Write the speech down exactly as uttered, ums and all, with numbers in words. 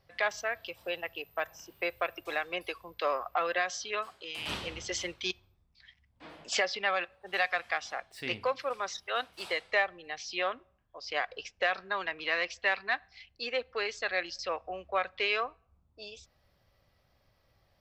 casa, que fue en la que participé particularmente junto a Horacio, eh, en ese sentido, se hace una evaluación de la carcasa, sí. de conformación y determinación, o sea, externa, una mirada externa, y después se realizó un cuarteo y